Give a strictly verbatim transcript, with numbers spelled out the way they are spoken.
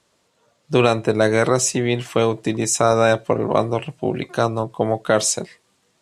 Durante la Guerra Civil fue utilizada por el bando republicano como cárcel.